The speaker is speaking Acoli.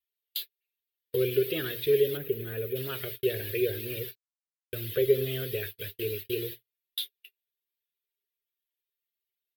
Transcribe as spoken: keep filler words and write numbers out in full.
Pol lutino acholi ma kingwalogi mwaka pyera aryo angec dong pe gingeo dek lakili kili.